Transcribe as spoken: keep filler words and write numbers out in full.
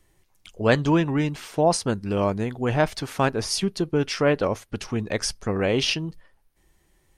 When doing reinforcement learning, we have to find a suitable trade-off between exploration